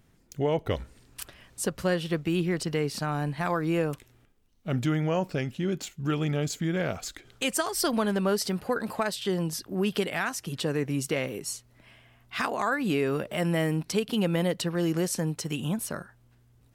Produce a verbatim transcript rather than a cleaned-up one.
Welcome. It's a pleasure to be here today, Sean. How are you? I'm doing well, thank you. It's really nice for you to ask. It's also one of the most important questions we can ask each other these days. How are you? And then taking a minute to really listen to the answer.